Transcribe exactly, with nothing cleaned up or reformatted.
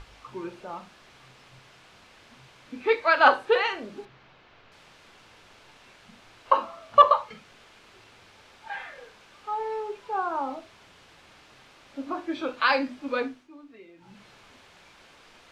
größer. Wie kriegt man das hin? Alter! Das macht mir schon Angst, so beim Zusehen.